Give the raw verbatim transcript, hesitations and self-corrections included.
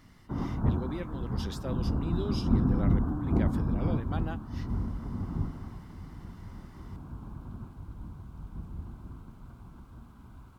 El gobierno de los Estados Unidos y el de la República Federal Alemana